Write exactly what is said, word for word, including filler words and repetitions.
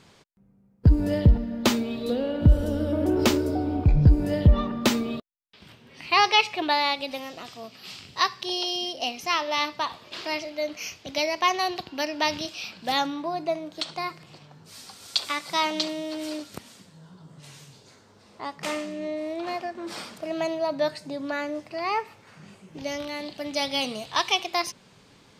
Halo guys, kembali lagi dengan aku Aki. Eh salah, Pak Presiden Negara Panah untuk berbagi bambu, dan kita akan akan bermain Roblox di Minecraft dengan penjaga ini. Oke, kita